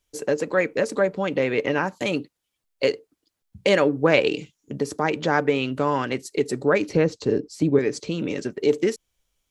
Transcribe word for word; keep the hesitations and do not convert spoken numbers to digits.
That's a great, that's a great point, David. And I think it, in a way, despite Ja being gone, it's, it's a great test to see where this team is. If, if this